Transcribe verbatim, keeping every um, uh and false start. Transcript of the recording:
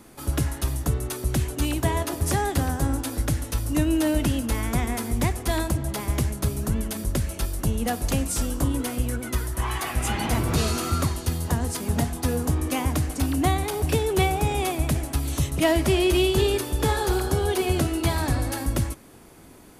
이렇게 지나요. 정답게 어제와 똑같은 만큼의 별들이